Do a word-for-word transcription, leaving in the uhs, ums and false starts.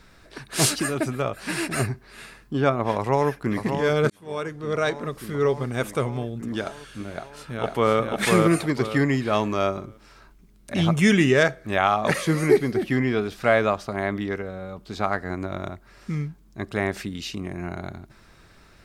Had je dat gedaan? Ja, nog wel raar op kunnen krijgen. Ja, dat is waar. Ik bereid me ook vuur op een heftige mond. Ja, nou ja. ja op, uh, ja. op uh, zevenentwintig juni dan... Uh, in had, juli, hè? Ja, op zevenentwintig juni, dat is vrijdag, dan hebben we hier uh, op de zaak een, uh, hmm. een klein feestje. En, uh,